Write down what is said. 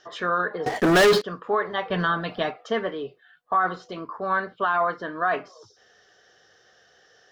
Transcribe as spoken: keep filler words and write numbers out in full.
Agriculture is the most important economic activity, harvesting corn, flowers, and rice.